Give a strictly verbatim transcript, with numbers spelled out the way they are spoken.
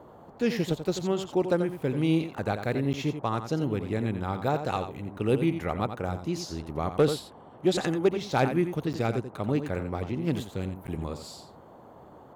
تہٕ شُستتھَ تھس منٛز کوٚر تمہِ فِلمی اداکٲری نِش پانٛژن ؤرِین ناگہٕ تہٕ آو اِنقلٲبی ڈرامہ کرانتی سۭتۍ واپس، یۄس امہِ ؤرۍ یٕچ ساروٕے کھۄتہٕ زیادٕ کمٲے کرن واجیٚنۍ ہندوستٲنۍ فِلم ٲس۔